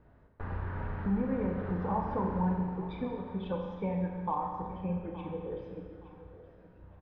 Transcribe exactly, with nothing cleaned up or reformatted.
Myriad is also one of the two official standard fonts of Cambridge University.